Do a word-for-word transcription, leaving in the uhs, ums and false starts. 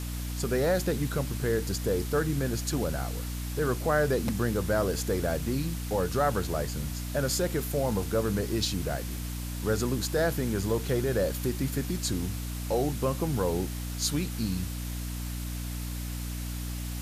So they ask that you come prepared to stay thirty minutes to an hour. They require that you bring a valid state I D or a driver's license and a second form of government-issued I D. Resolute Staffing is located at fifty fifty-two Old Buncombe Road, Suite E,